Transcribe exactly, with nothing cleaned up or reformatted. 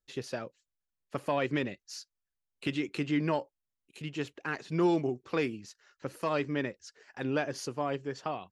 yourself for five minutes? Could you could you not could you just act normal, please, for five minutes and let us survive this half?